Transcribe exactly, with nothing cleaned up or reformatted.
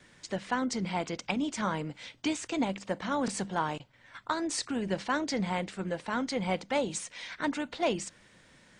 the fountainhead at any time, disconnect the power supply, unscrew the fountainhead from the fountainhead base and replace